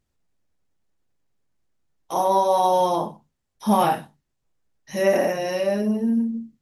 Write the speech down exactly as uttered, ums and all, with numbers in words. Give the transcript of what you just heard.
ああ、はい。へえ。